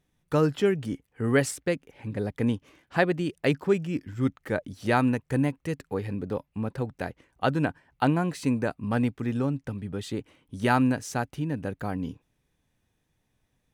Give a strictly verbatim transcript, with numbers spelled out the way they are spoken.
ꯀꯜꯆꯔꯒꯤ ꯔꯦꯁꯄꯦꯛ ꯍꯦꯟꯒꯠꯂꯛꯀꯅꯤ ꯍꯥꯏꯕꯗꯤ ꯑꯩꯈꯣꯏꯒꯤ ꯔꯨꯠꯀ ꯌꯥꯝꯅ ꯀꯟꯅꯦꯛꯇꯦꯗ ꯑꯣꯏꯍꯟꯕꯗꯣ ꯃꯊꯧ ꯇꯥꯏ ꯑꯗꯨꯅ ꯑꯉꯥꯡꯁꯤꯡꯗ ꯃꯅꯤꯄꯨꯔꯤ ꯂꯣꯟ ꯇꯝꯕꯤꯕꯁꯤ ꯌꯥꯝꯅ ꯁꯥꯊꯤꯅ ꯗꯔꯀꯥꯔꯅꯤ꯫